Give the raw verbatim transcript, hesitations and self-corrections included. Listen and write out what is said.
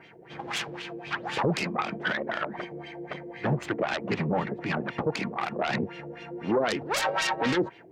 Pokemon trainer? That's the guy giving orders behind the Pokemon, right? Right. And this